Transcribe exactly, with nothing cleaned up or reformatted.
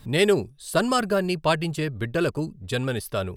నేను సన్మార్గాన్ని పాటించే బిడ్డలకు జన్మనిస్తాను.